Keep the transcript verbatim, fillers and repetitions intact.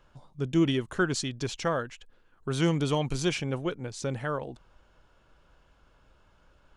the duty of courtesy discharged, resumed his own position of witness and herald.